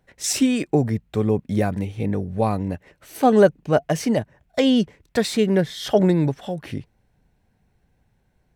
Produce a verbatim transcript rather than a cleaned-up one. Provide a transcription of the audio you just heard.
ꯁꯤ ꯏ ꯑꯣ.ꯒꯤ ꯇꯣꯂꯣꯞ ꯌꯥꯝꯅ ꯍꯦꯟꯅ ꯋꯥꯡꯅ ꯐꯪꯂꯛꯄ ꯑꯁꯤꯅ ꯑꯩ ꯇꯁꯦꯡꯅ ꯁꯥꯎꯅꯤꯡꯕ ꯐꯥꯎꯈꯤ ꯫